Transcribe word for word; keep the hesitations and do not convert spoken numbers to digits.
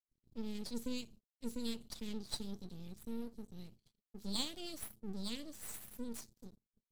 And she's like, is like trying to chill the dogs out, because like, Gladys, Gladys seems